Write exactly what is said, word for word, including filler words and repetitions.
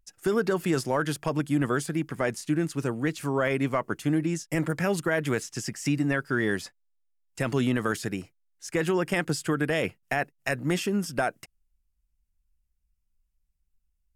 Philadelphia's largest public university provides students with a rich variety of opportunities and propels graduates to succeed in their careers. Temple University. Schedule a campus tour today at admissions dot